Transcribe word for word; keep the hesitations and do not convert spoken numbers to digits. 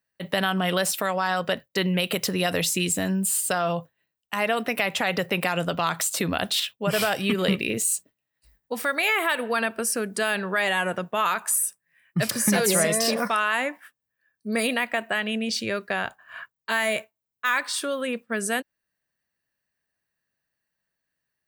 had been on my list for a while, but didn't make it to the other seasons. So I don't think I tried to think out of the box too much. What about you ladies? Well, for me, I had one episode done right out of the box. Episode sixty-five, Mei Nakatani Nishioka. I actually presented